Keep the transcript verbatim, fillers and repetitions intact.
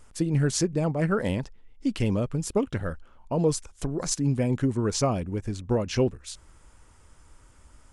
Seeing her sit down by her aunt, he came up and spoke to her, almost thrusting Vancouver aside with his broad shoulders.